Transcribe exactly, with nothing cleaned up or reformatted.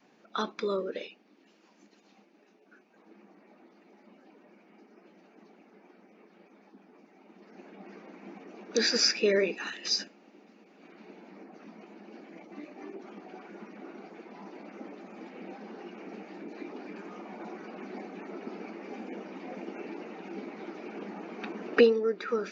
uploading. This is scary, guys. Being rude to her